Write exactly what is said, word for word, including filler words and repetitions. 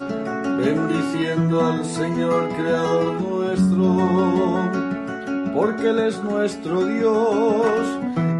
bendiciendo al Señor Creador nuestro, porque Él es nuestro Dios